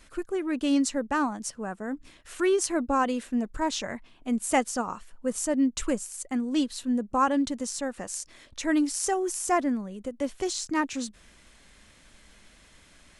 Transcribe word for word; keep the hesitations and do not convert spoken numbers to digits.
quickly regains her balance, however, frees her body from the pressure, and sets off, with sudden twists and leaps from the bottom to the surface, turning so suddenly that the fish snatcher's